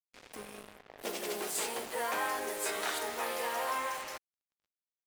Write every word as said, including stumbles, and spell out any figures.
Ты всегда надежда моя.